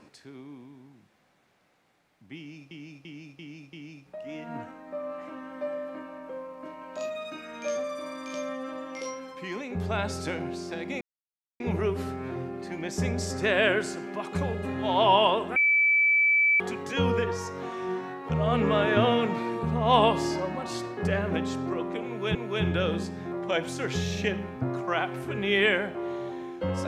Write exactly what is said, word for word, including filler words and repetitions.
to begin. Peeling plaster, sagging roof, two missing stairs, a buckled wall. To do this, but on my own, oh, so much damage, broken win windows, pipes are shit, crap veneer.